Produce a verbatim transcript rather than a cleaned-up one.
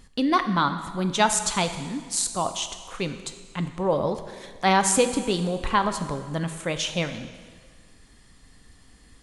In that month, when just taken, scotched, crimped, and broiled, they are said to be more palatable than a fresh herring.